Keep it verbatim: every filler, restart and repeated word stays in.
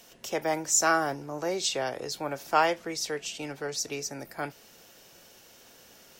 Kebangsaan, Malaysia is one of five research universities in the country.